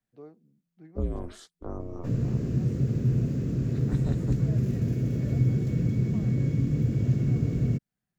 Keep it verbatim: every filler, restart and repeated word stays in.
Du duymadım.